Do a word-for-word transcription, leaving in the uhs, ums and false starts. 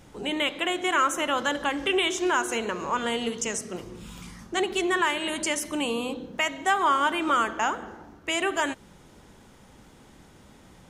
నిన్న ఎక్కడైతే రాసారో దాని కంటిన్యూషన్ రాసేయండి అమ్మ వన్ లైన్ లీవ్ చేసుకుని. దాని కింద లైన్ లీవ్ చేసుకుని పెద్దవారి మాట పెరుగన్న